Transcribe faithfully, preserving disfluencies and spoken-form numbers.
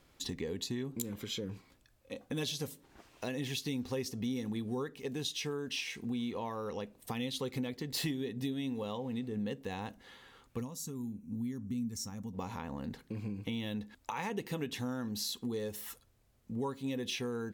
to go to. Yeah, for sure. And that's just a, an interesting place to be in. We work at this church. We are like financially connected to it doing well. We need to admit that. But also we're being discipled by Highland. Mm-hmm. And I had to come to terms with working at a church